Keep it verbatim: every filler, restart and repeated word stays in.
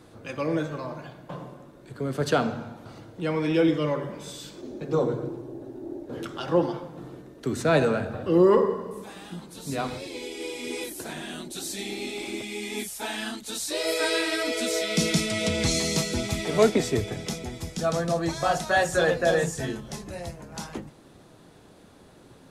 Le colonne sonore. E come facciamo? Andiamo degli oli con Olimus. E dove? A Roma. Tu sai dov'è? Uh. Andiamo. Fantasy, fantasy, fantasy. E voi chi siete? Siamo i nuovi Bud Spencer e Terence Hill.